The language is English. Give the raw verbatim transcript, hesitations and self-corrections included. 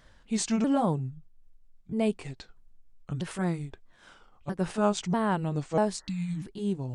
He stood alone, naked and afraid, like the first man on the first day of evil.